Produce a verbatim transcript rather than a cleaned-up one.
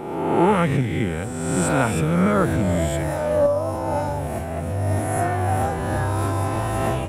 All I can hear is Latin American music.